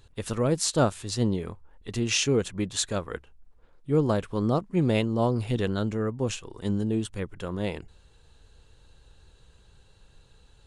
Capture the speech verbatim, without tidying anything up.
If the right stuff is in you, it is sure to be discovered. Your light will not remain long hidden under a bushel in the newspaper domain.